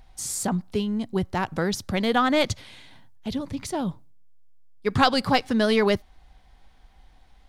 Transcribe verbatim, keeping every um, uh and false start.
something with that verse printed on it? I don't think so. You're probably quite familiar with